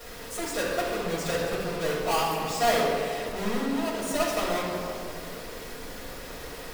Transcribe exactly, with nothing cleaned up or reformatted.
Since they're cooking, they start cooking right off your site. When you have a cell funnel,